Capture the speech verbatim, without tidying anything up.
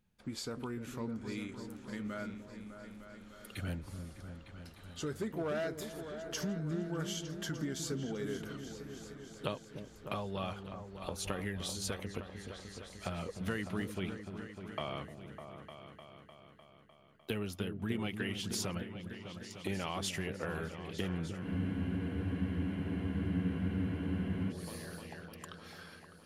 to be separated from thee. Amen. Amen. So I think we're at too numerous to be assimilated. Oh, I'll uh, I'll start here in just a second, but uh, very briefly, uh, there was the Remigration Summit in Austria, or in